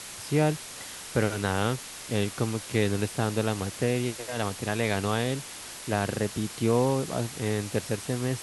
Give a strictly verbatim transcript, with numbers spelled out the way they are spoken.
social, pero nada, él como que no le está dando la materia, la materia le ganó a él, la repitió a- en tercer semestre